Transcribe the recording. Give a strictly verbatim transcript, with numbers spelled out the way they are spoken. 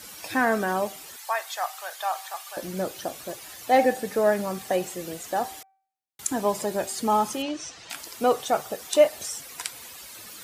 caramel, white chocolate, dark chocolate and milk chocolate. They're good for drawing on faces and stuff. I've also got Smarties, milk chocolate chips,